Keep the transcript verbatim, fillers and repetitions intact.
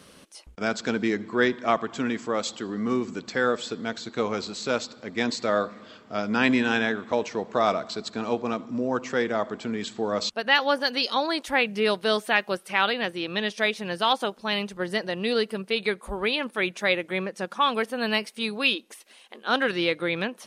That's going to be a great opportunity for us to remove the tariffs that Mexico has assessed against our uh, ninety-nine agricultural products. It's going to open up more trade opportunities for us. But that wasn't the only trade deal Vilsack was touting, as the administration is also planning to present the newly configured Korean Free Trade Agreement to Congress in the next few weeks. And under the agreement,